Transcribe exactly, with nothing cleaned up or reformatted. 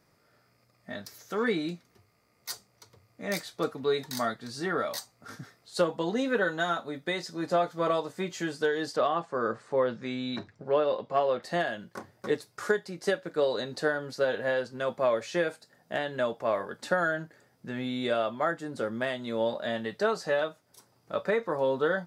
and three inexplicably marked zero. So believe it or not, we've basically talked about all the features there is to offer for the Royal Apollo ten. It's pretty typical in terms that it has no power shift and no power return. The uh, margins are manual, and it does have a paper holder